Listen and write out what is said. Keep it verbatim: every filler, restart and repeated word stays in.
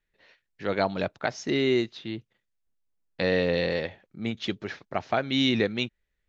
jogar a mulher pro cacete, é, mentir pros, pra família, mentir